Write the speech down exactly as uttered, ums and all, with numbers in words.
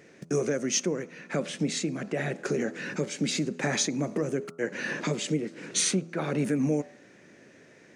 of every story, helps me see my dad clear, helps me see the passing of my brother clear, helps me to seek God even more.